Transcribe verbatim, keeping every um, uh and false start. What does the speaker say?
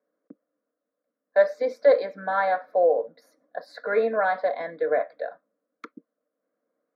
Her sister is Maya Forbes, a screenwriter and director.